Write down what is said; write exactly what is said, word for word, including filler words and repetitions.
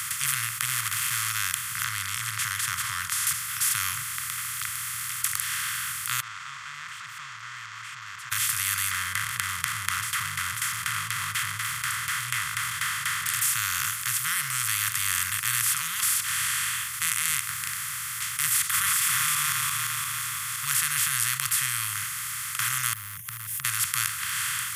Anderson is able to, I don't know how to say this, but